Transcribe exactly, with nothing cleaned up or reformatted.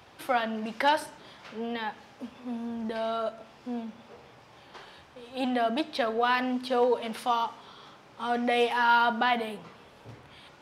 different because the in the picture one, two, and four uh, they are binding.